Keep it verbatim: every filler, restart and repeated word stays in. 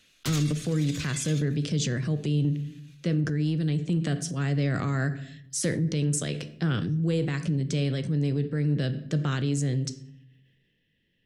um, before you pass over, because you're helping them grieve. And I think that's why there are certain things like um, way back in the day, like when they would bring the, the bodies and